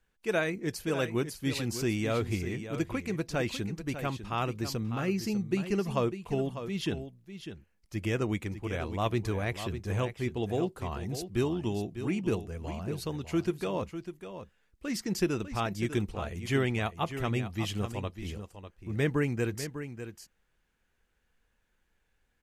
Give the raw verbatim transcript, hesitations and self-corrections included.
G'day, it's Phil G'day, Edwards, it's Vision, Phil Edwards, C E O here, C E O with a quick here, invitation, a quick invitation to become part of this amazing beacon of hope called Vision. Vision. Together we can Together put our love into love action into to help action, people of all kinds build or build rebuild their lives on the truth of God. Please consider the Please part consider you can play you during can our upcoming Visionathon appeal, remembering that it's... Remembering that it's